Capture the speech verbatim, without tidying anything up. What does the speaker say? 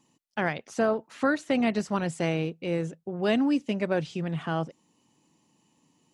All right. So first thing I just want to say is when we think about human health,